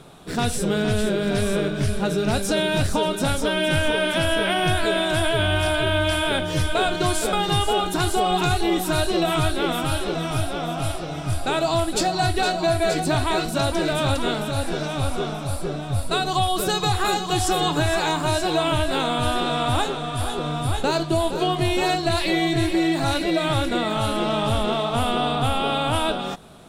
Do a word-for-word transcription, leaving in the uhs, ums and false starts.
خصم حضرت خاتمه بر دشمن مرتضی علی زد لعنت در آن که لگد به بیت حق زد لعنت در غاصب حق شاه احد لعنت در دومی لعین بی حد لعنت